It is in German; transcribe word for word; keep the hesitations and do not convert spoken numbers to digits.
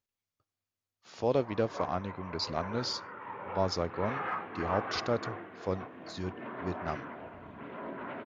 Vor der Wiedervereinigung des Landes war Saigon die Hauptstadt von Südvietnam.